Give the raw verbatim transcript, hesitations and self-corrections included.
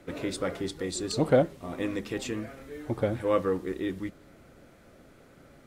a case-by-case basis. Okay. Uh, in the kitchen. Okay. However, it, it, we